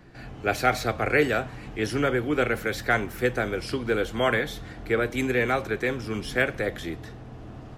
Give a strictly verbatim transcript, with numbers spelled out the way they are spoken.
La sarsaparrella és una beguda refrescant feta amb el suc de les móres que va tindre en altre temps un cert èxit.